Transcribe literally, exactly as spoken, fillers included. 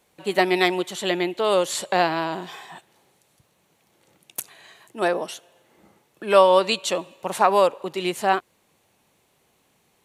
Aquí también hay muchos elementos eh, nuevos. Lo dicho, por favor, utiliza